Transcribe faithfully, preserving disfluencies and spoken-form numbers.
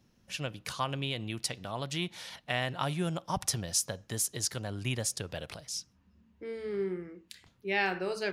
of economy and new technology? And are you an optimist that this is going to lead us to a better place? Mm, yeah, those are